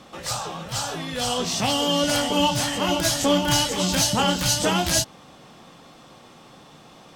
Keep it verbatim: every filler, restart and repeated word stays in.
شال ما همه تو نقش پرچم